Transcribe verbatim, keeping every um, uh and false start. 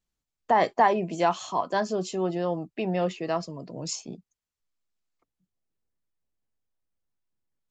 待待遇比较好，但是其实我觉得我们并没有学到什么东西。